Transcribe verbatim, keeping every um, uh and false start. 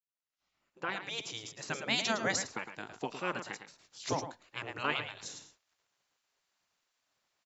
Diabetes is a major risk factor for heart attacks, stroke, and blindness.